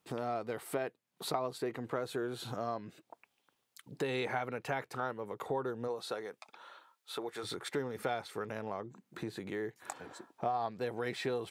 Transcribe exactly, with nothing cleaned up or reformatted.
Uh, they're F E T solid-state compressors. Um, they have an attack time of a quarter millisecond, so which is extremely fast for an analog piece of gear. Um, they have ratios